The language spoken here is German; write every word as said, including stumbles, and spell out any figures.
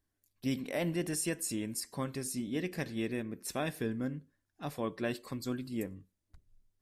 Gegen Ende des Jahrzehnts konnte sie ihre Karriere mit zwei Filmen erfolgreich konsolidieren.